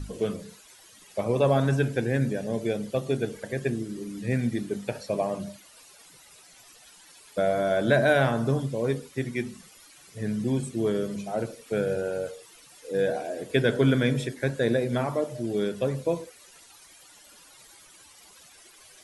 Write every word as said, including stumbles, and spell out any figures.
ربنا. فهو طبعا نزل في الهند، يعني هو بينتقد الحاجات ال- الهندي اللي بتحصل عنده. فلقى عندهم طوائف كتير جدا، هندوس ومش عارف آه، آه، كده كل ما يمشي في حتة يلاقي معبد وطائفة.